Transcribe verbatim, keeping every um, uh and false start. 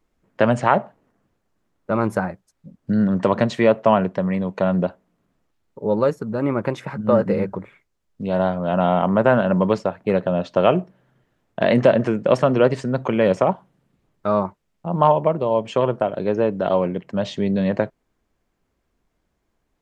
ثماني ساعات؟ ثماني ساعات. امم انت ما كانش في وقت طبعا للتمرين والكلام ده؟ والله صدقني ما كانش في حتى وقت امم اكل. يا لهوي، انا عامه انا ببص احكي لك انا اشتغلت. آه، انت انت اصلا دلوقتي في سن الكليه صح؟ اه. اه، ما هو برضه هو الشغل بتاع الاجازات ده او اللي بتمشي بيه دنيتك.